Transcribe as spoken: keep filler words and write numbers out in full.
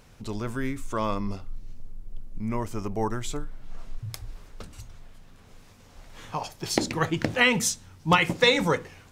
Delivery from north of the border, sir. Oh, this is great. Thanks. My favorite.